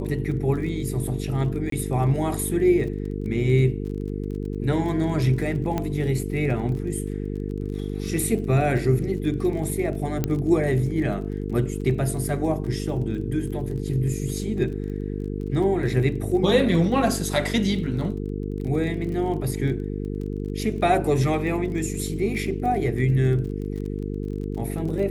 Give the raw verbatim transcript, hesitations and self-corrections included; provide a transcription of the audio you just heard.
Peut-être que pour lui, il s'en sortira un peu mieux, il se fera moins harceler. Mais non, non, j'ai quand même pas envie d'y rester là. En plus, je sais pas, je venais de commencer à prendre un peu goût à la vie là. Moi, tu t'es pas sans savoir que je sors de deux tentatives de suicide. Non, là, j'avais promis... Ouais, mais au moins, là, ça sera crédible, non ? Ouais, mais non, parce que... Je sais pas, quand j'avais envie de me suicider, je sais pas, il y avait une... Enfin bref,